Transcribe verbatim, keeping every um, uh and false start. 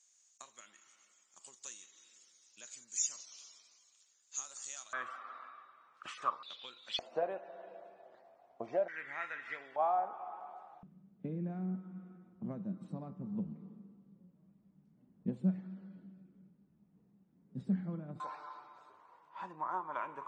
أربعمائة. أقول طيب لكن بشرط، هذا خيار ايش؟ الشرط. أقول اشترط أجرب هذا الجوال إلى غدا صلاة الظهر، يصح؟ يصح ولا يصح؟ هذه معاملة عندك